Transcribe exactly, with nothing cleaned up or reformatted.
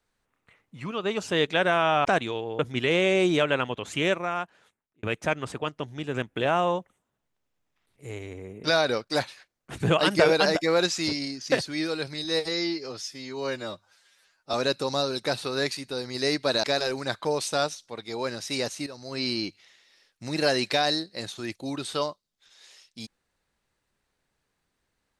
Y uno de ellos se declara libertario, es Milei y habla de la motosierra, y va a echar no sé cuántos miles de empleados, eh, Claro, claro. pero Hay que anda, ver, hay anda, que ver si, si su ídolo es Milei o si, bueno, habrá tomado el caso de éxito de Milei para sacar algunas cosas, porque, bueno, sí, ha sido muy, muy radical en su discurso.